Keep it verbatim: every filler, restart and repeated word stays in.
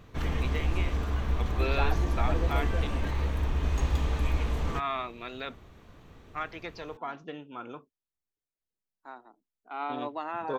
जाएंगे अब सात आठ दिन। हाँ मतलब, हाँ ठीक है चलो पाँच दिन मान लो। हाँ हाँ। आ, हम्म। वहाँ तो